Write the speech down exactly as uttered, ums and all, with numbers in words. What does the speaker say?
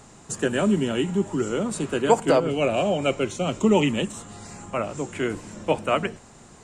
Scanner numérique de couleur, c'est-à-dire que voilà, on appelle ça un colorimètre. Voilà, donc euh, portable.